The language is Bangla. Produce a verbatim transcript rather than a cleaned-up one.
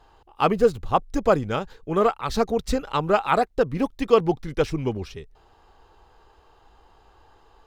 আমি জাস্ট ভাবতে পারি না ওনারা আশা করছেন আমরা আরেকটা বিরক্তিকর বক্তৃতা শুনবো বসে!